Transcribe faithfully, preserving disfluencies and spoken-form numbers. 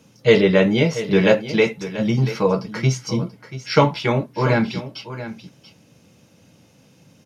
Elle est la nièce de l'athlète Linford Christie, champion olympique.